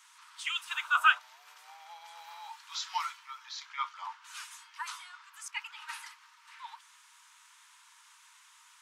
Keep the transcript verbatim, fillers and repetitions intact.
気をつけてください。Doucement le, le cyclope là.